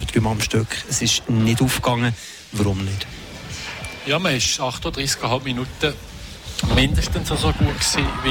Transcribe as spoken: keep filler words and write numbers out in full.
Dreimal am Stück. Es ist nicht aufgegangen. Warum nicht? Ja, man war achtunddreißig Komma fünf Minuten mindestens so gut gewesen,